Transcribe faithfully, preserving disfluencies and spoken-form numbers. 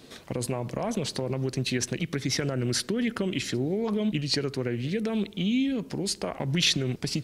разнообразно, что она будет интересна и профессиональным историкам, и филологам, и литературоведам, и просто обычным посетителям